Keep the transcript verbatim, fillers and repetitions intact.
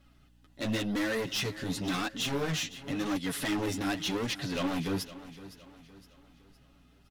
and then marry a chick who's not Jewish, and then like your family's not Jewish because it only goes